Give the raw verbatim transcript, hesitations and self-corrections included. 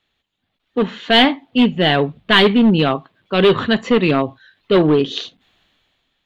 Bwffe, iddew, daufiniog, goruwchnaturiol, dywyll.